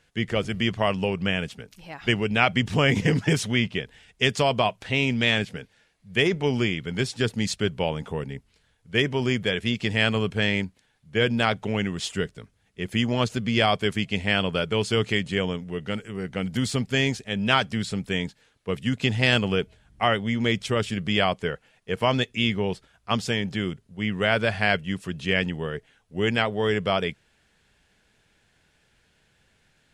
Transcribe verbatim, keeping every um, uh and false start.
because it'd be a part of load management. Yeah. They would not be playing him this weekend. It's all about pain management. They believe, and this is just me spitballing, Courtney, they believe that if he can handle the pain, they're not going to restrict him. If he wants to be out there, if he can handle that, they'll say, okay, Jalen, we're going we're going to do some things and not do some things. But if you can handle it, all right, we may trust you to be out there. If I'm the Eagles, I'm saying, dude, we'd rather have you for January. We're not worried about a